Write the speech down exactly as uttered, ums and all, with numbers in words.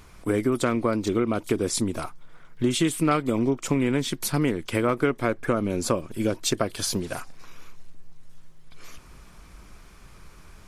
외교장관직을 맡게 됐습니다. 리시 수낙 영국 총리는 십삼 일 개각을 발표하면서 이같이 밝혔습니다.